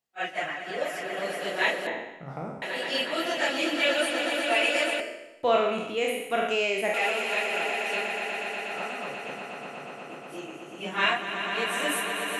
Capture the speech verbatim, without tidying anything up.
Alternativas, si no estoy mal. Ajá. Y, y justo también yo los conocí varias por B T S, porque sacaron una canción. Sí, sí, ajá. Entonces,